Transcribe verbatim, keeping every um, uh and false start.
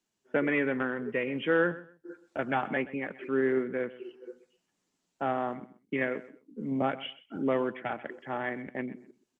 So many of them are in danger of not making it through this, um, you know, much lower traffic time and